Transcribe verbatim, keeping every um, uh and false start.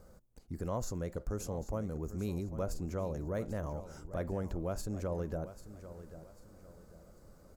You can also make a personal appointment with me, Weston Jolly, right now by going to weston jolly dot com.